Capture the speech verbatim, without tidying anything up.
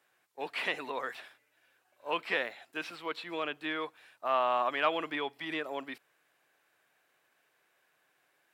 Okay, Lord. Okay, this is what you want to do. Uh, I mean, I want to be obedient. I want to be